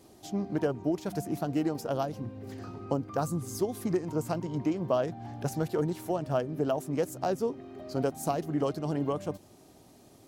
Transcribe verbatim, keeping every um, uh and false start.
mit der Botschaft des Evangeliums erreichen. Und da sind so viele interessante Ideen bei, das möchte ich euch nicht vorenthalten. Wir laufen jetzt also, so in der Zeit, wo die Leute noch in den Workshop